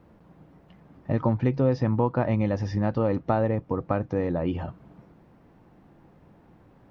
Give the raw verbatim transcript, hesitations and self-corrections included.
El conflicto desemboca en el asesinato del padre por parte de la hija.